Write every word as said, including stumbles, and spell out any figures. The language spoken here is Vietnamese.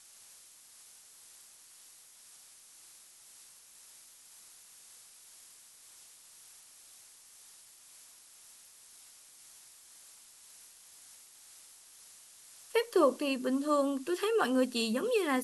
Phép thuật thì bình thường tôi thấy mọi người chỉ giống như là